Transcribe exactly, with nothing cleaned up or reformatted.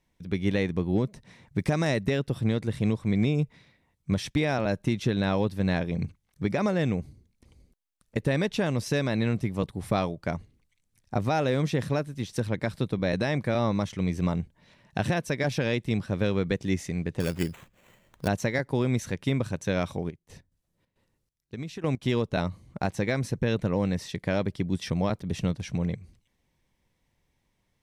בגיל ההתבגרות, וכמה היעדר תוכניות לחינוך מיני משפיע על העתיד של נערות ונערים, וגם עלינו. את האמת שהנושא מעניין אותי כבר תקופה ארוכה. אבל היום שהחלטתי שצריך לקחת אותו בידיים קרה ממש לא מזמן. אחרי הצגה שראיתי עם חבר בבית ליסין בתל אביב. להצגה קוראים משחקים בחצר האחורית. למי שלא מכיר אותה, ההצגה מספרת על אונס שקרה בקיבוץ שומרת בשנות ה-שמונים.